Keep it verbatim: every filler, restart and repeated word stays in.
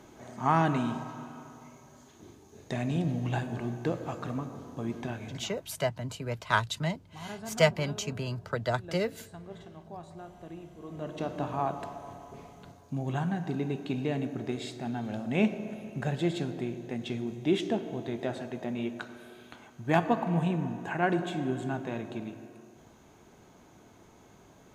आणि त्यांनी मुघलांविरुद्ध आक्रमक पवित्रा घेतला. Step into attachment, step into being productive. संघर्ष नको असला तरी पुरंदरच्या तहात मुघलांना दिलेले किल्ले आणि प्रदेश त्यांना मिळवणे गरजेचे होते. त्यांचे हे उद्दिष्ट होते. त्यासाठी त्यांनी एक व्यापक मोहीम, धडाडीची योजना तयार केली.